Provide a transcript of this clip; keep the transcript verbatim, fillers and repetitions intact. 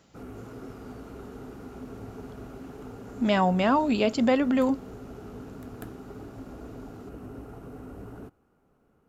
Мяу мяу, я тебя люблю.